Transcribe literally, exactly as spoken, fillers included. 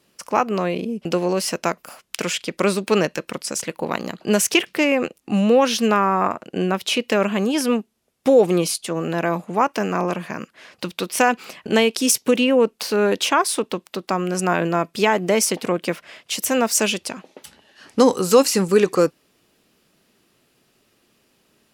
складно і довелося так трошки призупинити процес лікування. Наскільки можна навчити організм повністю не реагувати на алерген? Тобто це на якийсь період часу, тобто там, не знаю, на п'ять-десять років, чи це на все життя? Ну, зовсім вилікувати